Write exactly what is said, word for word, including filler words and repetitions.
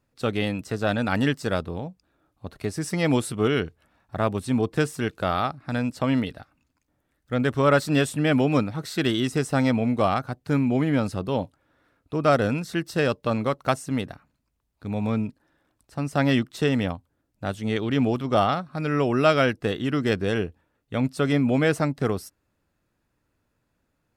적인 제자는 아닐지라도 어떻게 스승의 모습을 알아보지 못했을까 하는 점입니다. 그런데 부활하신 예수님의 몸은 확실히 이 세상의 몸과 같은 몸이면서도 또 다른 실체였던 것 같습니다. 그 몸은 천상의 육체이며 나중에 우리 모두가 하늘로 올라갈 때 이루게 될 영적인 몸의 상태로서